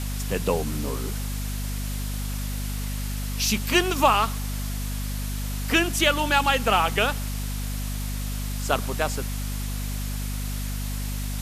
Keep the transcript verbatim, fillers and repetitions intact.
este Domnul. Și cândva, când ți-e lumea mai dragă, s-ar putea să